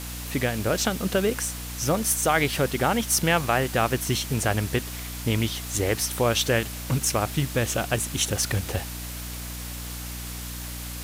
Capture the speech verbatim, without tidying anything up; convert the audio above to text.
Figur in Deutschland unterwegs. Sonst sage ich heute gar nichts mehr, weil David sich in seinem Bit nämlich selbst vorstellt und zwar viel besser, als ich das könnte.